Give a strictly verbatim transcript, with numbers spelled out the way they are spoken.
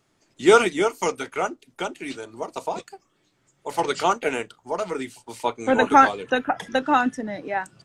You're you're for the country then? What the fuck? Or for the continent? Whatever the fucking for the, con call it. the the continent, yeah.